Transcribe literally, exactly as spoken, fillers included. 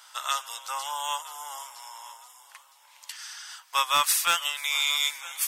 أقدار ووفقني